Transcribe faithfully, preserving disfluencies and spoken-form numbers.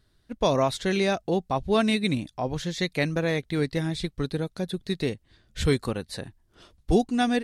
এরপর অস্ট্রেলিয়া ও Papua New Guinea অবশেষে ক্যানবেরায় একটি ঐতিহাসিক প্রতিরক্ষা চুক্তিতে সই করেছে। পুক নামের